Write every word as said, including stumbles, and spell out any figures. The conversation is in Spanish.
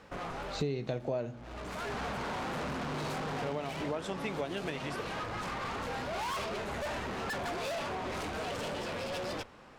Sí, tal cual. Pero bueno, igual son cinco años, me dijiste.